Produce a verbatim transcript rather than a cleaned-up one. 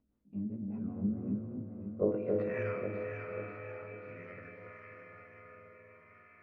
Believe it.